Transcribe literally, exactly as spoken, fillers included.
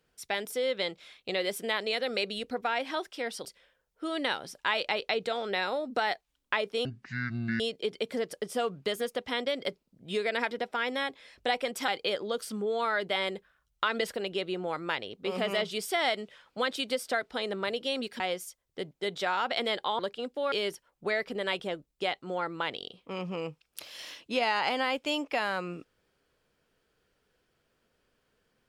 expensive and, you know, this and that and the other. Maybe you provide healthcare solutions. Who knows? I, I, I don't know, but I think because it, it, it's, it's so business dependent, it, you're going to have to define that. But I can tell it looks more than I'm just going to give you more money. Because mm-hmm. as you said, once you just start playing the money game, you guys the, the job. And then all I'm looking for is where can then I get, get more money? Mm-hmm. Yeah. And I think um,